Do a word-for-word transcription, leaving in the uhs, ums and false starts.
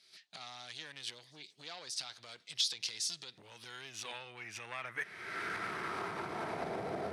Uh, here in Israel, we, we always talk about interesting cases, but... Well, there is always a lot of it.